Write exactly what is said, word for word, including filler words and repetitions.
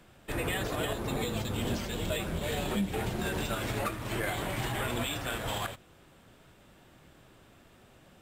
Anything else? I don't think it is, and you just sit tight and wait for the design. Yeah. But in the meantime, oh, I